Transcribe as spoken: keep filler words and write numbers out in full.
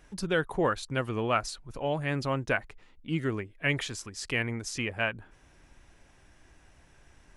to their course, nevertheless, with all hands on deck, eagerly, anxiously scanning the sea ahead.